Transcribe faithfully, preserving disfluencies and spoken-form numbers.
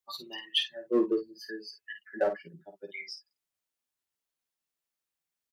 also managed several businesses and production companies.